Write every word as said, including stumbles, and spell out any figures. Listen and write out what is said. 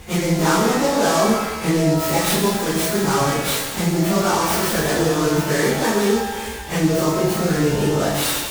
an indomitable will, and an inflexible thirst for knowledge, and Matilda also said that Will was very friendly and was open to learning English.